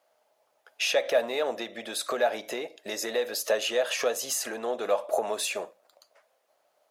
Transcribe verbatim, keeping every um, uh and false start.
Chaque année, en début de scolarité, les élèves stagiaires choisissent le nom de leur promotion.